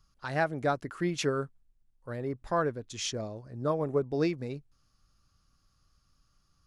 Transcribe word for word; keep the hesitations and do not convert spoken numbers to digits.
I haven't got the creature or any part of it to show, and no one would believe me.